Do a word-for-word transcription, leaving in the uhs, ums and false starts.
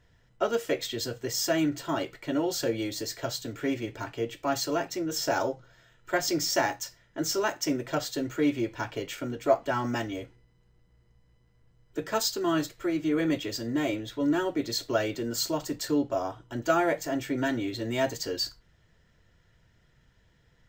Other fixtures of this same type can also use this custom preview package by selecting the cell, pressing Set and selecting the custom preview package from the drop-down menu. The customised preview images and names will now be displayed in the slotted toolbar and direct entry menus in the editors.